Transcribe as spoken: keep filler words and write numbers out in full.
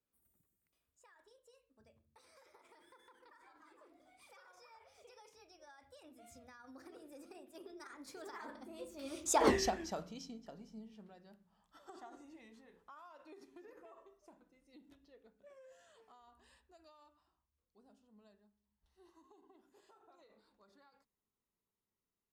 小提琴不对，这个是这个是这个电子琴呢，魔力姐姐已经拿出来了。小提琴，小小小提琴，小提琴是什么来着？小提琴是啊，对对对，小提琴是这个啊，那个我想说什么来着？对，我说要。